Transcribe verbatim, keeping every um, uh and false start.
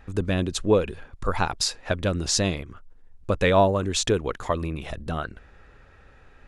The bandits would, perhaps, have done the same, but they all understood what Carlini had done.